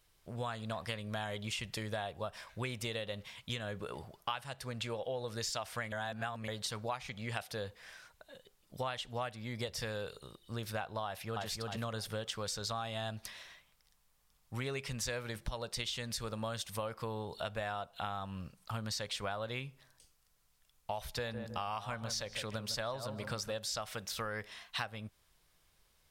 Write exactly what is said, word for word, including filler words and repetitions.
why you're not getting married, you should do that. Well, we did it, and, you know, I've had to endure all of this suffering, or I'm malmarried, so why should you have to, why why do you get to live that life? You're just you're not as virtuous as I am. Really conservative politicians who are the most vocal about um, homosexuality often are homosexual themselves, and because they've suffered through having